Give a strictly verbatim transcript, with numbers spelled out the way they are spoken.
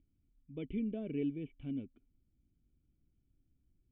Bathinda railway स्थानक